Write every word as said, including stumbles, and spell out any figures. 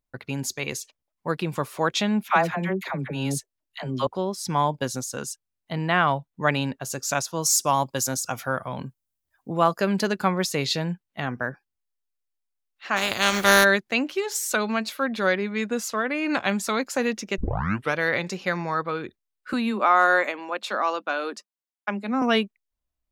marketing space, working for Fortune five hundred companies and local small businesses, and now running a successful small business of her own. Welcome to the conversation, Amber. Hi, Amber. Thank you so much for joining me this morning. I'm so excited to get to know you better and to hear more about who you are and what you're all about. I'm going to like